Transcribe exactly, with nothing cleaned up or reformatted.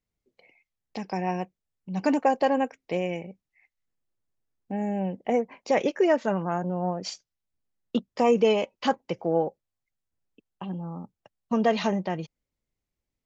だから、なかなか当たらなくて。うん。え、じゃあ、郁弥さんは、あの、し一階で立ってこう、あの、飛んだり跳ねたり